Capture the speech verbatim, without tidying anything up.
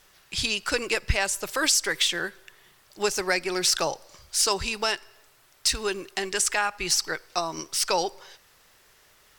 he couldn't get past the first stricture with a regular scope. So he went to an endoscopy script, um, scope,